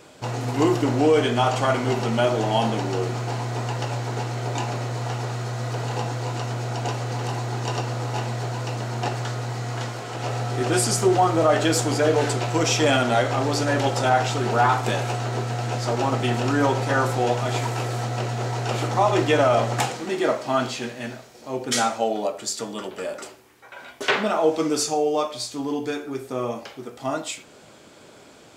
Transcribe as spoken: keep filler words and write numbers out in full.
Move the wood and not try to move the metal on the wood. Okay, this is the one that I just was able to push in. I, I wasn't able to actually wrap it. So I want to be real careful. I should, I should probably get a, let me get a punch and, and open that hole up just a little bit. I'm going to open this hole up just a little bit with a, with a punch.